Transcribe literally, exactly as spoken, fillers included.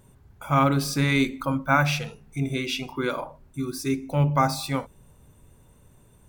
How to say compassion in Haitian Creole? You say compassion.